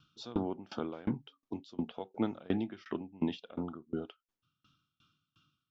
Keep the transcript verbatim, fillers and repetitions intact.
Die Fässer wurden verleimt und zum Trocknen einige Stunden nicht angerührt.